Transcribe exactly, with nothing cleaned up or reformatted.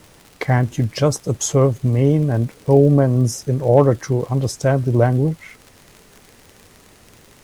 Can't you just observe mean and omens in order to understand the language?